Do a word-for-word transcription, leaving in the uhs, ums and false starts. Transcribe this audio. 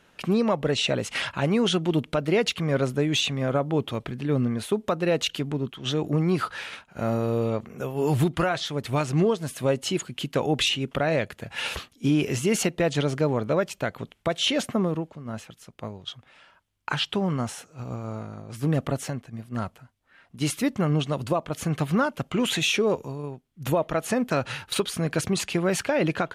к ним обращались, они уже будут подрядчиками, раздающими работу определенными. Субподрядчики будут уже у них э, выпрашивать возможность войти в какие-то общие проекты. И здесь опять же разговор. Давайте так, вот по-честному руку на сердце положим. А что у нас э, с двумя процентами в НАТО? Действительно, нужно в два процента в НАТО, плюс еще два процента в собственные космические войска, или как